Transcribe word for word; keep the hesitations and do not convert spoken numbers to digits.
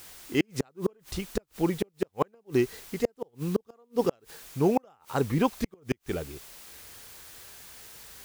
এই জাদুঘরের ঠিকঠাক পরিচর্যা হয় না বলে এটা এত অন্ধকার অন্ধকার নোংরা আর বিরক্তিকর দেখতে লাগে।